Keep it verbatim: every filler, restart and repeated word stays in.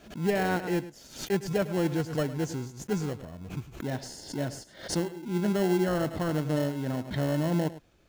Yeah, it's it's definitely just like this is this is a problem. Yes, yes. So even though we are a part of a you know paranormal